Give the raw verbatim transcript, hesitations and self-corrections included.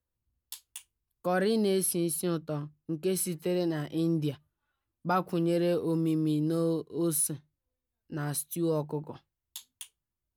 Kọrị na-esi ísì ụtọ nke sitere na India gbakwunyere omimi na ose na stew ọkụkọ.